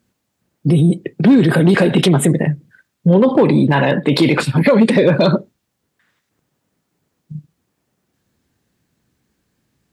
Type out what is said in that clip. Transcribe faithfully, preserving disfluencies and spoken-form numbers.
で、ルールが理解できませんみたいな。モノポリーならできるかなみたいな。